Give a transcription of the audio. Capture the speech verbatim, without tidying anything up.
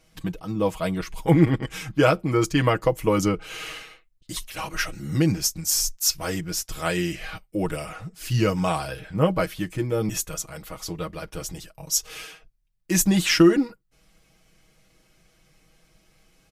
mit Anlauf reingesprungen. Wir hatten das Thema Kopfläuse, ich glaube schon mindestens zwei bis drei oder viermal. Ne? Bei vier Kindern ist das einfach so, da bleibt das nicht aus. Ist nicht schön,